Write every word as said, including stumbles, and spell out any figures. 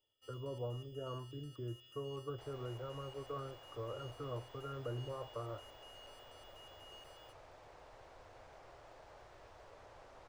به بابام میگم بیل گیتس رو داشته بگم از دانشگاه انصراف بدن ولی موفق است.